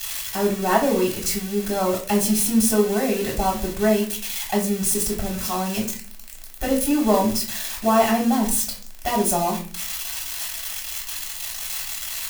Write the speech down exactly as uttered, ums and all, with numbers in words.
I would rather wait until you go, as you seem so worried about the break, as you insist upon calling it. But if you won't, why I must, that is all.